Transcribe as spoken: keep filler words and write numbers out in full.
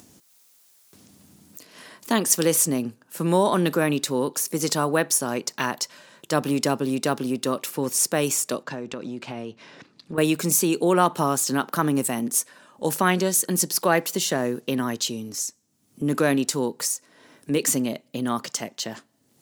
Thanks for listening. For more on Negroni Talks, visit our website at w w w dot fourth space dot co dot u k, where you can see all our past and upcoming events, or find us and subscribe to the show in iTunes. Negroni Talks, mixing it in architecture.